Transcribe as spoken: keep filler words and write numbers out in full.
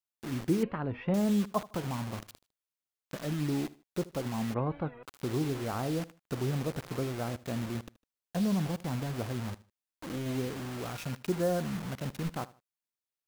البيت علشان افطر مع مراتي. فقال له تفطر مع مراتك في دور الرعايه. طب وهي مراتك في دور الرعايه بتعمل ايه؟ قال له انا مراتي عندها زهايمر و... وعشان كده ما كانش ينفع